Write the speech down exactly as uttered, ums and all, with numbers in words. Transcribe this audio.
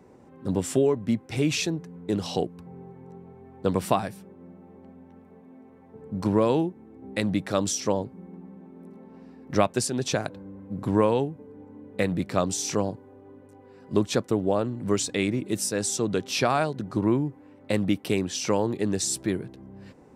Number four, be patient in hope. Number five, grow and become strong. Drop this in the chat. Grow and become strong. Luke chapter one, verse eighty, it says, so the child grew and became strong in the spirit,